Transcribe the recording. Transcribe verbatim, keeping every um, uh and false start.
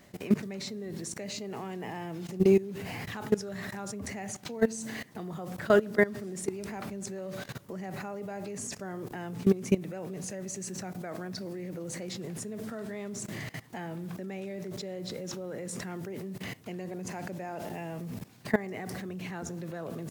information, the discussion on um, the new Hopkinsville Housing Task Force. Um, we'll have Cody Brim from the City of Hopkinsville. We'll have Holly Boggess from um, Community and Development Services to talk about rental rehabilitation incentive programs. Um, the mayor, the judge, as well as Tom Britton, and they're going to talk about um, current and upcoming housing developments